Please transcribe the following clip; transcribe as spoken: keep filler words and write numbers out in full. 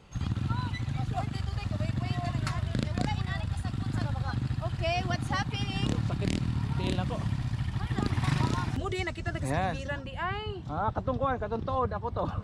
Okay, what's happening? Sakit tiil na ko. Mudi nakita ta sa biran di ay. Ah, katong kuan, katong tuod ako to.